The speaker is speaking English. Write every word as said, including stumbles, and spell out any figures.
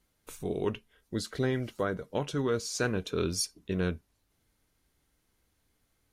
Ford was claimed by the Ottawa Senators in a